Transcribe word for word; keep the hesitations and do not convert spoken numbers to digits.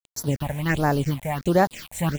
de terminar la licenciatura, ser